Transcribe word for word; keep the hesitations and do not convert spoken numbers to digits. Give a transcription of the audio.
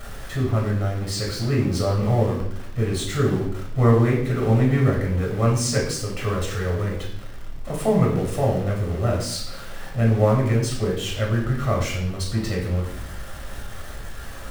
two hundred ninety-six leagues on orb, it is true, where weight could only be reckoned at one-sixth of terrestrial weight. A formidable fall, nevertheless, and one against which every precaution must be taken with